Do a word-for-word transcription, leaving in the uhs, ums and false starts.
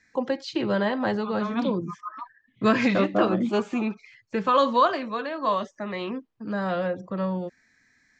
competitiva, né? Mas eu gosto de Uhum. todos. Gosto Eu de todos. também. Assim, você falou vôlei, vôlei eu gosto também. Na, quando eu